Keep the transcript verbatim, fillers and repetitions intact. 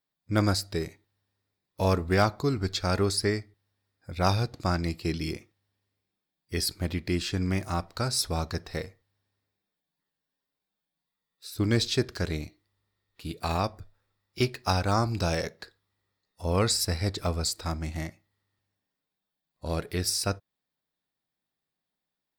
नमस्ते। और व्याकुल विचारों से राहत पाने के लिए इस मेडिटेशन में आपका स्वागत है। सुनिश्चित करें कि आप एक आरामदायक और सहज अवस्था में हैं और इस सत्य